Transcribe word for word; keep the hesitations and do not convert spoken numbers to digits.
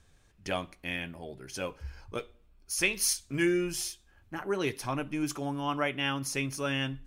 Dunk and Holder. So, look, Saints news, not really a ton of news going on right now in Saints land.